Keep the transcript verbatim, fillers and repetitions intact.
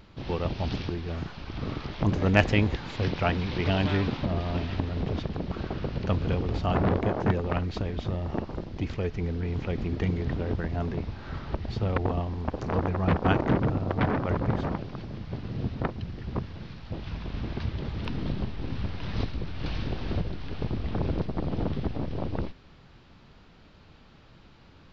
board up onto the uh, onto the netting, so dragging it behind you, uh, and then just dump it over the side and get to the other end. Saves uh, deflating and re-inflating dinghy. Is very very handy. So um, lovely ride back, and uh, very peaceful.